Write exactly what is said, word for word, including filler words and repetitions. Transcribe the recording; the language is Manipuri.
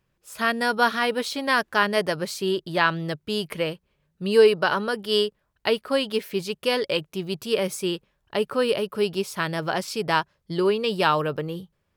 ꯁꯥꯟꯅꯕ ꯍꯥꯏꯕꯁꯤꯅ ꯀꯥꯟꯅꯗꯕꯁꯤ ꯌꯥꯝꯅ ꯄꯤꯈ꯭ꯔꯦ, ꯃꯤꯑꯣꯏꯕ ꯑꯃꯒꯤ ꯑꯩꯈꯣꯏꯒꯤ ꯐꯤꯖꯤꯀꯦꯜ ꯑꯦꯛꯇꯤꯚꯤꯇꯤ ꯑꯁꯤ ꯑꯩꯈꯣꯏ ꯑꯩꯈꯣꯏꯒꯤ ꯁꯥꯟꯅꯕ ꯑꯁꯤꯗ ꯂꯣꯏꯅ ꯌꯥꯎꯔꯕꯅꯤ꯫